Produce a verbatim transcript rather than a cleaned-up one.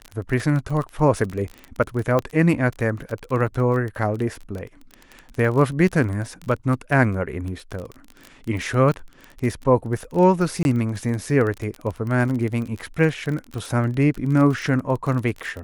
The prisoner talked forcibly, but without any attempt at oratorical display. There was bitterness, but not anger in his tone. In short, he spoke with all the seeming sincerity of a man giving expression to some deep emotion or conviction.